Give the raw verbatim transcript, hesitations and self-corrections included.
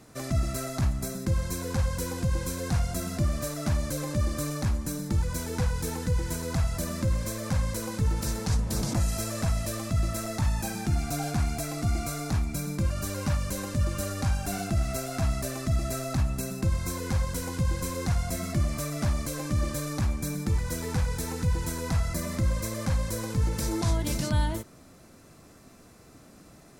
Море гладь.